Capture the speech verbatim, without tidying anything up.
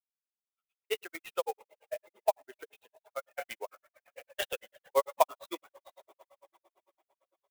It to restore restrictions for everyone, especially for response humans.